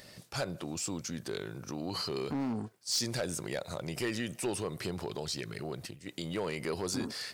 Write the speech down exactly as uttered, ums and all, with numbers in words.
判读数据的人如何，嗯，心态是怎么样哈？你可以去做出很偏颇的东西也没问题，去引用一个，或是